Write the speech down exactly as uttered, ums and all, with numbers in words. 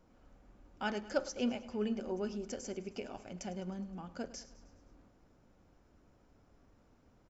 Are the curbs aimed at cooling the overheated certificate of entitlement market?